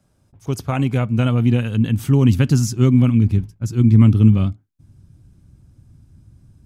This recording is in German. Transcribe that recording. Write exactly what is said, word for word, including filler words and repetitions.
kurz Panik gehabt und dann aber wieder entflohen. Ich wette, es ist irgendwann umgekippt, als irgendjemand drin war.